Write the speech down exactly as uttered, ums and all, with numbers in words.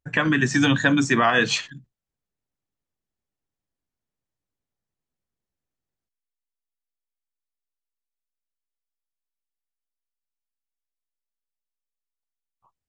كمل السيزون الخامس يبقى عايش.